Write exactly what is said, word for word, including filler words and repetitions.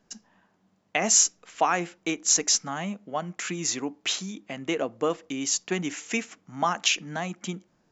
S five eight six nine one three zero P and date of birth is twenty-fifth March nineteen